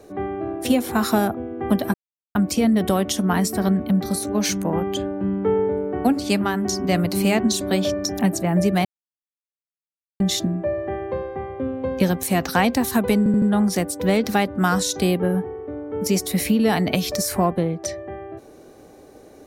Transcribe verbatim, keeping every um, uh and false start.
vierfache und amtierende deutsche Meisterin im Dressursport und jemand, der mit Pferden spricht, als wären sie Menschen. Ihre Pferd-Reiter-Verbindung setzt weltweit Maßstäbe und sie ist für viele ein echtes Vorbild.